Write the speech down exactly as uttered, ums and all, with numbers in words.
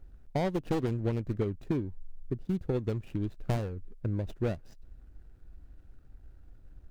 All the children wanted to go too, but he told them she was tired and must rest.